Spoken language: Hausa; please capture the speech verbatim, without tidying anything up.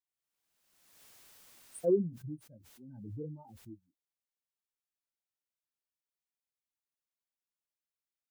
tsaunin crystal yana da girma a togo.